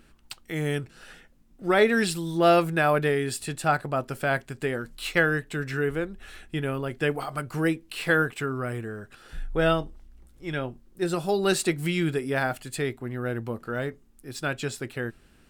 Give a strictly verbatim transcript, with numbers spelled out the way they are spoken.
And writers love nowadays to talk about the fact that they are character driven, you know, like they, well, I'm a great character writer. Well, you know, there's a holistic view that you have to take when you write a book, right? It's not just the character.